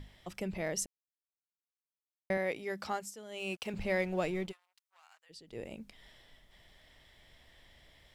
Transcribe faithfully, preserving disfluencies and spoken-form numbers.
self-comparison. Where you're constantly comparing what you're doing to what others are doing.